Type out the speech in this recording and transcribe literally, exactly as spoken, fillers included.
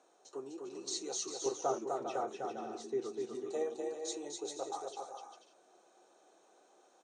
disponibili sia sul portale ufficiale del Ministero degli Interni sia in questa pagina.